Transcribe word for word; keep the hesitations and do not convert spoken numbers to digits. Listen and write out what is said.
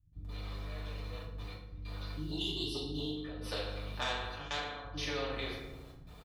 E is in concept and act sure if